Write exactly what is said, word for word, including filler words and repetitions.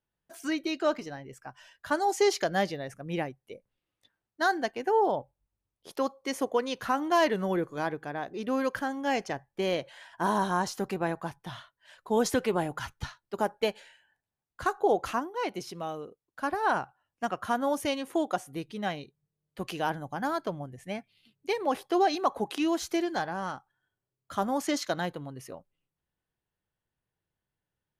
続いていくわけじゃないですか。可能性しかないじゃないですか、未来って。なんだけど、人ってそこに考える能力があるから、いろいろ考えちゃって、ああ、ああしとけばよかった。こうしとけばよかった。とかって、過去を考えてしまうから、なんか可能性にフォーカスできない時があるのかなと思うんですね。でも人は今呼吸をしてるなら、可能性しかないと思うんですよ。